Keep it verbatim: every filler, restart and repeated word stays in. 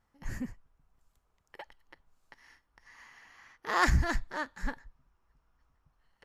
あははは